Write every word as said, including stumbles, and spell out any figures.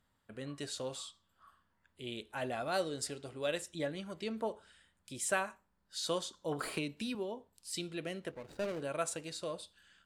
De repente sos eh, alabado en ciertos lugares y al mismo tiempo quizá sos objetivo simplemente por ser de la raza que sos,